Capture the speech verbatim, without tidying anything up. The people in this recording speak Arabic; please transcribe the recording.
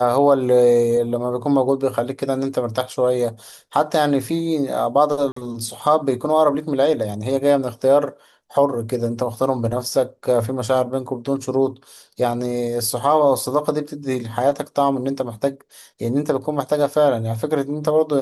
هو اللي لما بيكون موجود بيخليك كده ان انت مرتاح شوية. حتى يعني في بعض الصحاب بيكونوا اقرب ليك من العيلة، يعني هي جاية من اختيار حر كده، انت مختارهم بنفسك، في مشاعر بينكم بدون شروط. يعني الصحابة والصداقة دي بتدي لحياتك طعم ان انت محتاج، يعني انت بتكون محتاجها فعلا. يعني فكرة ان انت برضه